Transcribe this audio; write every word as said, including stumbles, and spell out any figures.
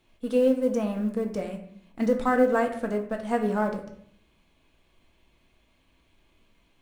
He gave the dame good day, and departed light-footed but heavy-hearted.